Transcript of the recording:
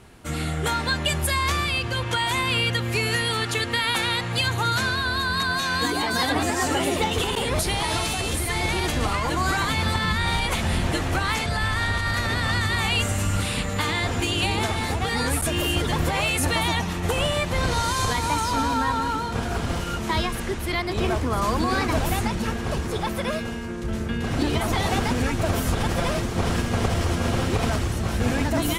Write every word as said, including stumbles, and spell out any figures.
貫けるとは思わない。やらなきゃって気がする。やらなきゃって気がする。